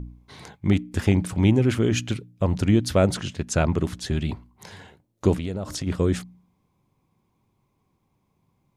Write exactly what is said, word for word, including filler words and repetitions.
mit den Kindern von meiner Schwester am dreiundzwanzigsten Dezember auf Zürich. Gehen Weihnachtseinkäufe.